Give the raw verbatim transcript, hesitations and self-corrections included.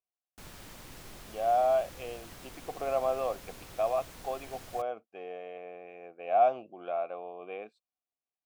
Ya el típico programador que picaba código fuerte de Angular o de eso,